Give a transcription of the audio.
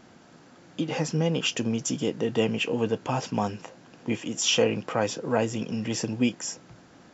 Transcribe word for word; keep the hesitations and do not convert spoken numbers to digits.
it has managed to mitigate the damage over the past month with its sharing price rising in recent weeks